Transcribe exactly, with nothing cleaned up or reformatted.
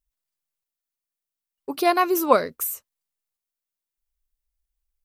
O que é Navisworks?